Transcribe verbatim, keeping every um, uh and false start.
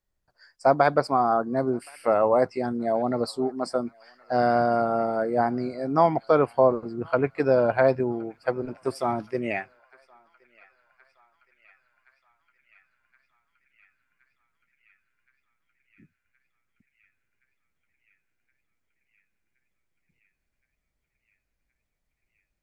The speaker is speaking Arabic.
ساعات بحب اسمع اجنبي في اوقات يعني، او انا بسوق مثلا. آه يعني نوع مختلف خالص، بيخليك كده هادي وبتحب ان انت تفصل عن الدنيا يعني.